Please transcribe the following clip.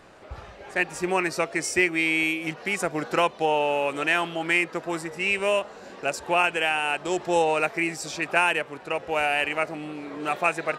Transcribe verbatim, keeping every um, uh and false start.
Senti Simone, so che segui il Pisa, purtroppo non è un momento positivo, la squadra dopo la crisi societaria purtroppo è arrivata in una fase particolare.